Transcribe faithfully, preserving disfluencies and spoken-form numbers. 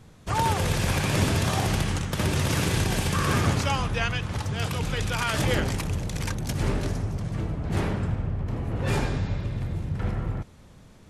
Sean, damn it! There's no place to hide here.